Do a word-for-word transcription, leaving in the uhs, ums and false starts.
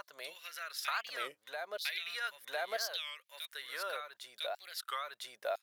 में दो हज़ार सात में glamour idea glamour star of the year जीता पुरस्कार जीता।